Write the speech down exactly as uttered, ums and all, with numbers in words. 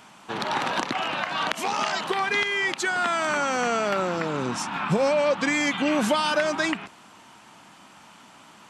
Vai, Corinthians! Rodrigo Varanda em